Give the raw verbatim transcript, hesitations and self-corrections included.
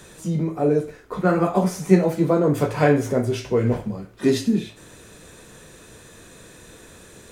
sieben alles, kommen dann aber auszusehen auf die Wanne und verteilen das ganze Streu nochmal. Richtig.